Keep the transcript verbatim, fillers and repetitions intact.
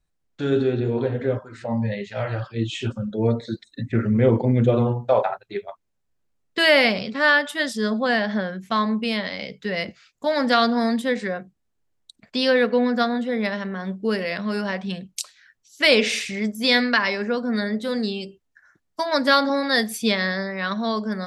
对对对，我感觉这样会方便一些，而且可以去很多自己就是没有公共交通到达的地方。对，它确实会很方便，哎，对，公共交通确实，第一个是公共交通确实还蛮贵的，然后又还挺费时间吧，有时候可能就你公共交通的钱，然后可能。